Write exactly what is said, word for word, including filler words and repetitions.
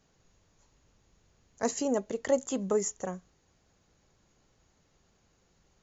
афина прекрати быстро